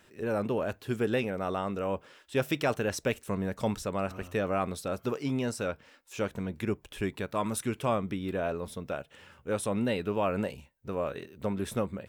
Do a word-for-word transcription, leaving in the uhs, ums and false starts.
redan då ett huvud längre än alla andra. Och, så jag fick alltid respekt från mina kompisar, man respekterar varandra och så där. Det var ingen som försökte med grupptryck att ah, men skulle du ta en bira eller något sånt där. Och jag sa nej, då var det nej. Det var, de lyssnade på mig.